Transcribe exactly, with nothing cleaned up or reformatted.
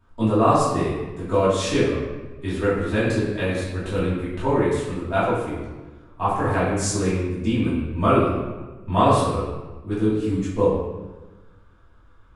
On the last day, the god Shiva is represented as returning victorious from the battlefield after having slain the demon Malla, Malasura, with a huge bow.